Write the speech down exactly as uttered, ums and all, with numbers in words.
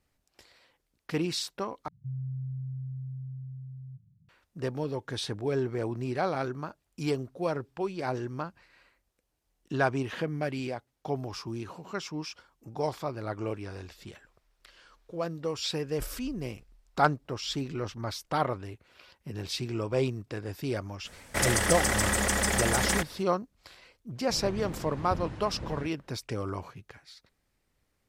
Cristo, de modo que se vuelve a unir al alma, y en cuerpo y alma la Virgen María, como su Hijo Jesús, goza de la gloria del cielo. Cuando se define tantos siglos más tarde, en el siglo veinte decíamos, el dogma de la Asunción, ya se habían formado dos corrientes teológicas.